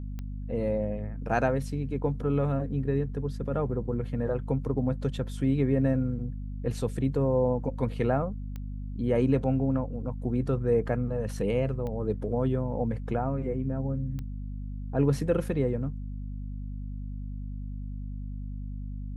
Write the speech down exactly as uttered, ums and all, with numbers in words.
Eh, rara vez sí que compro los ingredientes por separado, pero por lo general compro como estos chop suey que vienen el sofrito co- congelado y ahí le pongo uno- unos cubitos de carne de cerdo o de pollo o mezclado y ahí me hago en... Algo así te refería yo, ¿no?